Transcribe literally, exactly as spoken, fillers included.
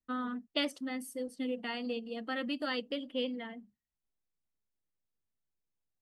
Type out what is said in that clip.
हाँ, test match से उसने रिटायर ले लिया, पर अभी तो आईपीएल खेल रहा है।